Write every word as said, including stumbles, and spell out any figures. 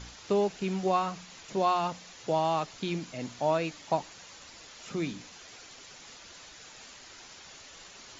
Toh Kim Hwa, Chua Hwa Kim, and Ooi Kok Chuen.